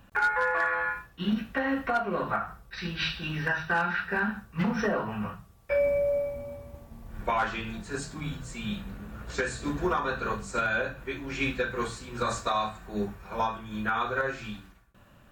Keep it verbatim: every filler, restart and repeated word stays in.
í pé Pavlova. Příští zastávka muzeum. Vážení cestující, při vstupu na metro C využijte prosím zastávku Hlavní nádraží.